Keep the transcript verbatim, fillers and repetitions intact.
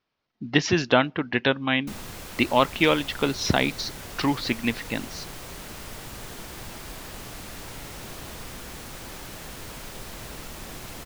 This is done to determine the archaeological site's true significance.